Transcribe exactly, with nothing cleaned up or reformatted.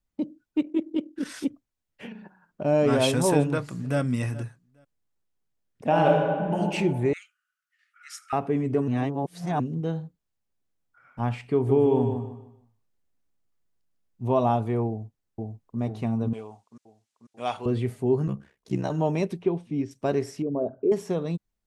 Ai, A ai, chance é da, Holmes. da merda. Cara, bom te ver. Esse papo aí me deu uma em office ainda. Acho que eu vou, vou lá ver o, o- como é que anda meu, meu arroz de forno, que no momento que eu fiz parecia uma excelente